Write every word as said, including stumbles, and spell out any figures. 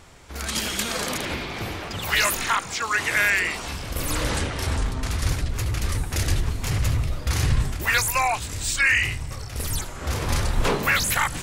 We are capturing A. We have lost C. We have captured